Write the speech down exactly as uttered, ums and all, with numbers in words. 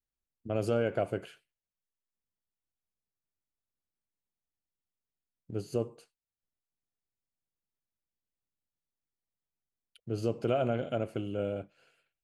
ما انا زيك على فكرة. بالظبط. بالظبط. لا انا انا في ال